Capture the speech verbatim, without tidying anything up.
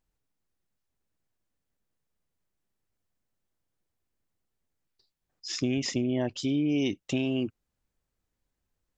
Sim, sim, aqui tem